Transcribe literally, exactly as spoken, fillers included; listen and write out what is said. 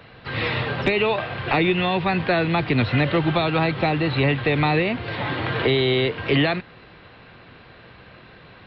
Pero hay un nuevo fantasma que nos tiene preocupados los alcaldes y es el tema de eh, la